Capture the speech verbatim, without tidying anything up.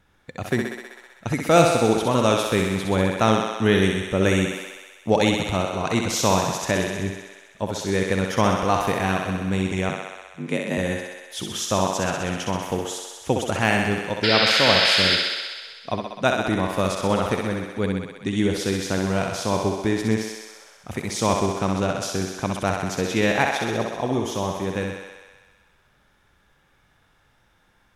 I think I think first of all, it's one of those things where don't really believe what either per, like either side is telling you. Obviously, they're going to try and bluff it out in the media and get their sort of starts out there and try and force force the hand of, of the other side. So um, that would be my first comment. I think when when the U F C say we're out of Cyborg business, I think if Cyborg comes out and says, comes back and says, yeah, actually, I, I will sign for you then.